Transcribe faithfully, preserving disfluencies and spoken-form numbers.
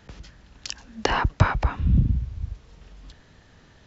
да папа